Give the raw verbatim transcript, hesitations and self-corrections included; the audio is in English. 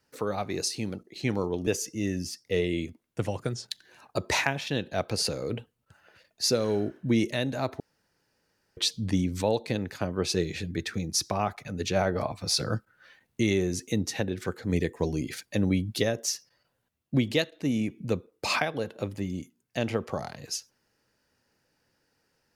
for obvious human humor, this is a the Vulcans, a passionate episode. So we end up with the Vulcan conversation between Spock and the JAG officer is intended for comedic relief, and we get we get the the pilot of the Enterprise